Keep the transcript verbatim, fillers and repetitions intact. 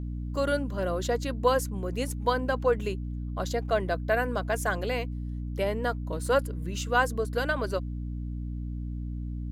करून भरवंशाची बस मदींच बंद पडली अशें कंडक्टरान म्हाका सांगलें तेन्ना कसोच विश्वास बसलोना म्हजो.